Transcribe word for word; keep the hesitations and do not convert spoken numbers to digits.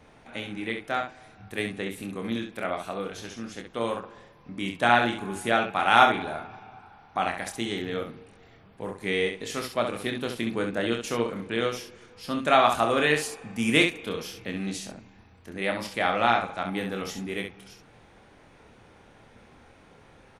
e indirecta treinta y cinco mil trabajadores. Es un sector vital y crucial para Ávila, para Castilla y León, porque esos cuatrocientos cincuenta y ocho empleos son trabajadores directos en Nissan. Tendríamos que hablar también de los indirectos.